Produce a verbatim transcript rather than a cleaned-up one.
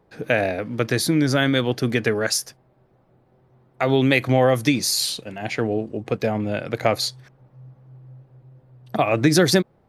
Uh, but as soon as I'm able to get the rest, I will make more of these. And Asher will, will put down the, the cuffs. Uh, these are simple